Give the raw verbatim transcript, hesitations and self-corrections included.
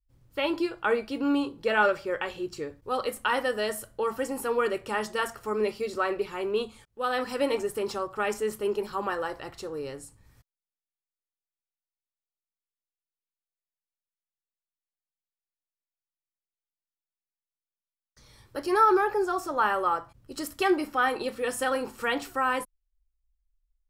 Thank you? Are you kidding me? Get out of here, I hate you. Well, it's either this, or freezing somewhere at the cash desk, forming a huge line behind me, while I'm having an existential crisis thinking how my life actually is. But you know, Americans also lie a lot. You just can't be fine if you're selling French fries